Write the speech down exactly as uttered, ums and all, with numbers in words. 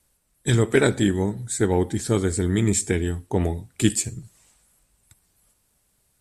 El operativo se bautizó desde el ministerio como "Kitchen".